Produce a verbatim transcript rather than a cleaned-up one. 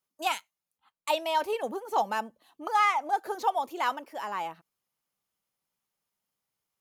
เนี่ยไอเมลที่หนูเพิ่งส่งมาเมื่อเมื่อครึ่งชั่วโมงที่แล้วมันคืออะไรอะคะ